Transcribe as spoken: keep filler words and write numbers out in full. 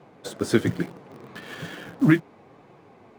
specifically. Re-